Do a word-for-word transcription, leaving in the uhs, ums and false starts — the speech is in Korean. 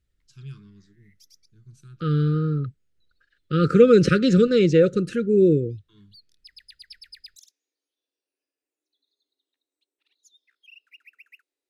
잠이 안 와가지고 에어컨 써야 돼. 아, 아 그러면 자기 전에 이제 에어컨 틀고. 어.